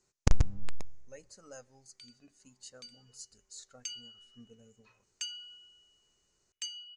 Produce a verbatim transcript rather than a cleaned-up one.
Later levels even feature monsters striking out from below the water.